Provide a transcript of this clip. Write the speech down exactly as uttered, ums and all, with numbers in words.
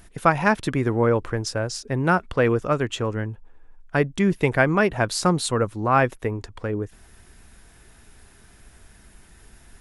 If I have to be the royal princess and not play with other children, I do think I might have some sort of live thing to play with.